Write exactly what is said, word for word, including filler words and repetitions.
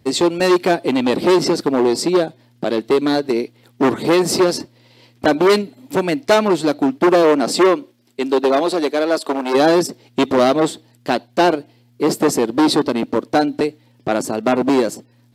atención médica en emergencias, como lo decía, para el tema de urgencias. También fomentamos la cultura de donación, en donde vamos a llegar a las comunidades y podamos captar este servicio tan importante para salvar vidas.